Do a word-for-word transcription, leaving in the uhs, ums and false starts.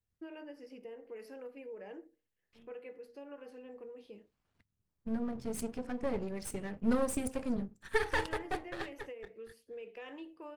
No los necesitan, por eso no figuran, porque pues todo lo resuelven con magia. No manches, sí, qué falta de diversidad. No, sí, es pequeño. Sí, no necesitan este, pues mecánicos